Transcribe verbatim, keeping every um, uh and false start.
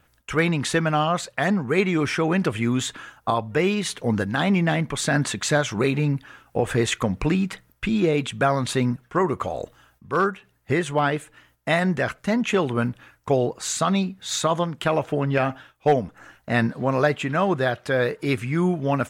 Training seminars and radio show interviews are based on the ninety-nine percent success rating of his complete pH balancing protocol. Bert, his wife, and their ten children call sunny Southern California home. And want to let you know that uh, if you want to